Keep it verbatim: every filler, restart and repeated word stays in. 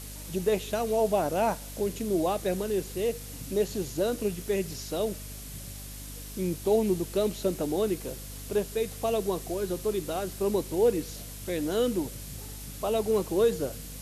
de deixar o alvará continuar, permanecer nesses antros de perdição em torno do Campo Santa Mônica? Prefeito, fala alguma coisa, autoridades, promotores, Fernando, fala alguma coisa.